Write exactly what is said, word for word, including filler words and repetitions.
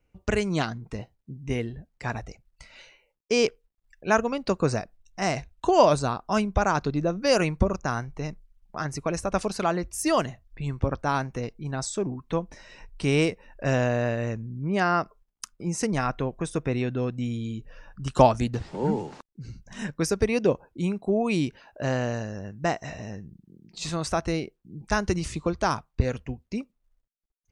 pregnante del karate. E l'argomento cos'è? È cosa ho imparato di davvero importante, anzi qual è stata forse la lezione più importante in assoluto che eh, mi ha insegnato questo periodo di, di Covid. Oh. Questo periodo in cui eh, beh, eh, ci sono state tante difficoltà per tutti,